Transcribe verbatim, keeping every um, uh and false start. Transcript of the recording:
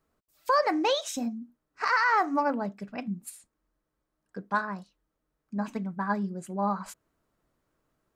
Funimation? Ha! More like good riddance. Goodbye. Nothing of value is lost.